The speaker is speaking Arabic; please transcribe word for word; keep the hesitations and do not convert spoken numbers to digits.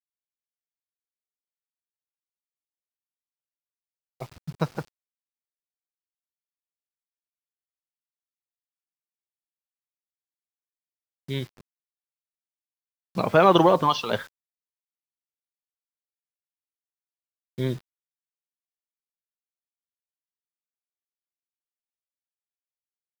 امم لا فاهم، اضرب لقطه ماشيه الاخر. امم